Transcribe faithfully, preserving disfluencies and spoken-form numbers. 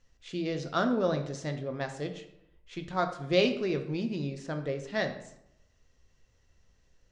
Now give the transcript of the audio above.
She is unwilling to send you a message. She talks vaguely of meeting you some days hence.